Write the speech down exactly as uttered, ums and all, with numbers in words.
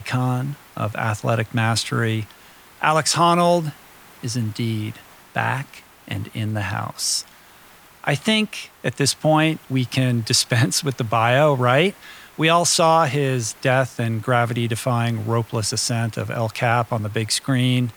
icon of athletic mastery. Alex Honnold is indeed back and in the house. I think at this point we can dispense with the bio, right? We all saw his death and gravity-defying ropeless ascent of El Cap on the big screen.